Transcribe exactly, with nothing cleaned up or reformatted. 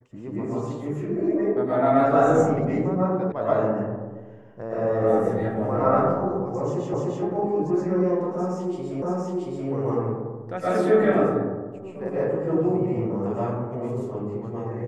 Aqui, vou assistir. Vai mais assim, bem trabalhado, né? É, mano, vou assistir, assistir um pouco, inclusive eu não tava assistindo, tava assistindo, mano. Tá assistindo o que, mano? É, porque eu dormi, mano, eu tava com sono, mas